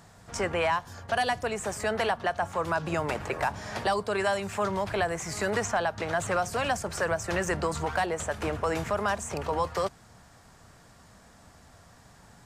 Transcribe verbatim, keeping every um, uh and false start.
H D A para la actualización de la plataforma biométrica. La autoridad informó que la decisión de sala plena se basó en las observaciones de dos vocales a tiempo de informar, cinco votos.